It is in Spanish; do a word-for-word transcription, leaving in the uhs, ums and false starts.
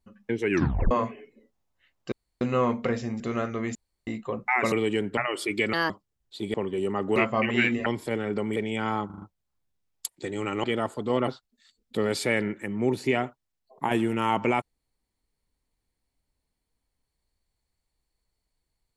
Pienso yo. No, tú no presentó un anduviste y con, Ah, con sobre todo yo, claro, sí que no. Sí que porque yo me acuerdo la que familia. entonces en el dos mil tenía, tenía una novia que era fotógrafa. Entonces en, en Murcia hay una plaza